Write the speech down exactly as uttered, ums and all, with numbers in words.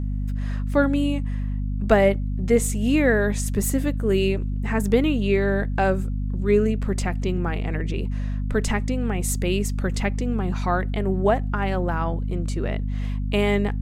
for me. But this year specifically has been a year of really protecting my energy, protecting my space, protecting my heart and what I allow into it. And